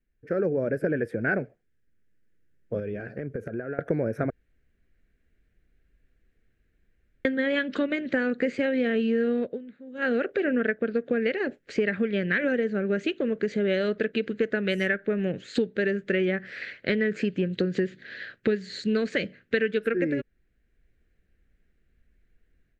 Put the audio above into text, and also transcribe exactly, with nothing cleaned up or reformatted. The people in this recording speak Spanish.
Muchos de los jugadores se le lesionaron. Podrías empezarle a hablar como de esa manera. Me habían comentado que se había ido un jugador, pero no recuerdo cuál era, si era Julián Álvarez o algo así, como que se había ido a otro equipo y que también era como súper estrella en el City. Entonces, pues no sé, pero yo creo que... Sí.